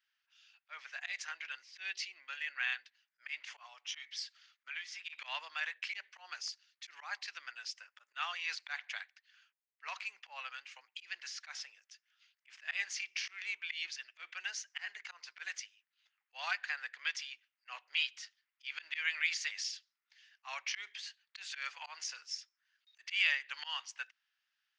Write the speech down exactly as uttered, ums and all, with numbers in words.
Over the eight hundred thirteen million rand meant for our troops. Malusi Gigaba made a clear promise to write to the minister, but now he has backtracked, blocking Parliament from even discussing it. If the A N C truly believes in openness and accountability, why can the committee not meet, even during recess? Our troops deserve answers. The D A demands that